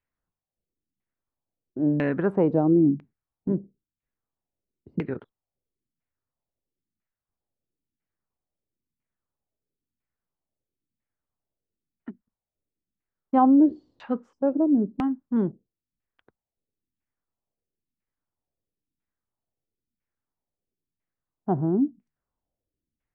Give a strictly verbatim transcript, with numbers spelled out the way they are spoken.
Ee, biraz heyecanlıyım. Hı, bir şey diyordum. Yanlış hatırlamıyorsam. Hı. Hı hı.